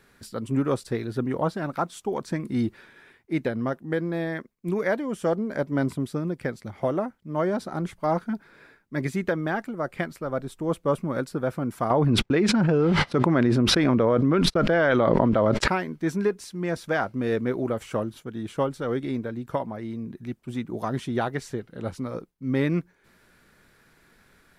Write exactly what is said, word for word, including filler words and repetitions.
sådan nytårstale, som jo også er en ret stor ting i, i Danmark. Men øh, nu er det jo sådan, at man som siddende kansler holder Neujahrsansprache. Man kan sige, at da Merkel var kansler, var det store spørgsmål altid, hvad for en farve hendes blazer havde. Så kunne man ligesom se, om der var et mønster der, eller om der var et tegn. Det er sådan lidt mere svært med, med Olaf Scholz, fordi Scholz er jo ikke en, der lige kommer i en lige pludselig orange jakkesæt eller sådan noget. Men